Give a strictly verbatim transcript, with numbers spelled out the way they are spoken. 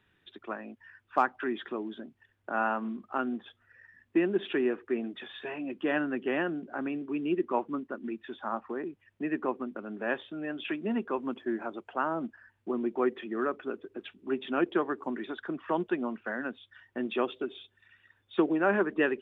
decline, factories closing, um, and the industry have been just saying again and again, I mean, we need a government that meets us halfway. We need a government that invests in the industry. We need a government who has a plan when we go out to Europe, that it's reaching out to other countries, it's confronting unfairness, injustice. So we now have a dedicated